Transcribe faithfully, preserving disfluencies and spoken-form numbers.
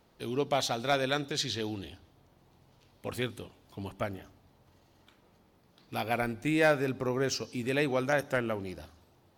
Europa saldrá adelante si se une. Por cierto, como España. La garantía del progreso y de la igualdad está en la unidad.